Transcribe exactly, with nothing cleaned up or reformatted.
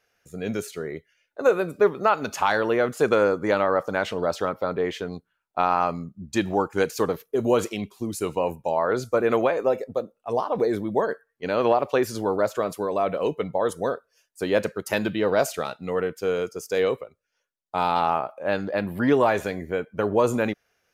as an industry. And they're, they're not entirely, I would say the, the N R F, the National Restaurant Foundation, um, did work that sort of, it was inclusive of bars, but in a way, like, but a lot of ways we weren't, you know, a lot of places where restaurants were allowed to open, bars weren't. So you had to pretend to be a restaurant in order to, to stay open. Uh, and, and realizing that there wasn't any